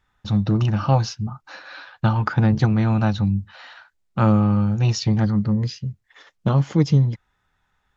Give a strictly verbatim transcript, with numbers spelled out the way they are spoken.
那种独立的 house 嘛，然后可能就没有那种呃类似于那种东西，然后附近。